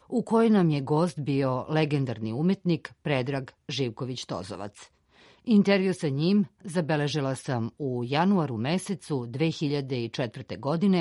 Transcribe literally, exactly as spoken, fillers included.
u kojoj nam je gost bio legendarni umetnik Predrag Živković-Tozovac. Intervju sa njim zabeležila sam u januaru mesecu dve hiljade četvrte. godine